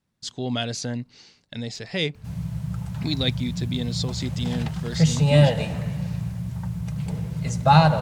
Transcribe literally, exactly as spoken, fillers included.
school medicine, and they say, hey, we'd like you to be an associate dean in diversity. Christianity is bottom.